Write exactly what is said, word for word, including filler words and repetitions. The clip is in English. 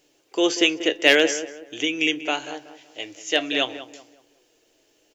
Koh Seng Kiat Terence, Lim Limpahan and Sam Leong.